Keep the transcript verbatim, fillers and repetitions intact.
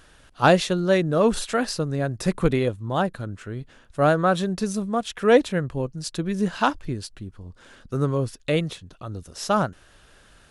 I shall lay no stress on the antiquity of my country, for I imagine 'tis of much greater importance to be the happiest people than the most ancient under the sun.